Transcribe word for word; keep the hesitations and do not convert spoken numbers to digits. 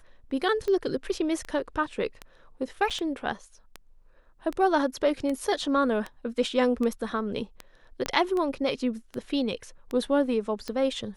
began to look at the pretty Miss Kirkpatrick with fresh interest. Her brother had spoken in such a manner of this young Mister Hamley that everyone connected with the Phoenix was worthy of observation.